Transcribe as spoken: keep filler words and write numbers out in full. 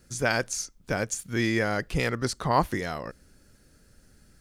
That's that's the uh, cannabis coffee hour.